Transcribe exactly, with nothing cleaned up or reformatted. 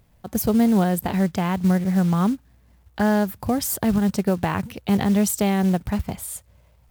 This woman was that her dad murdered her mom. Of course, I wanted to go back and understand the preface.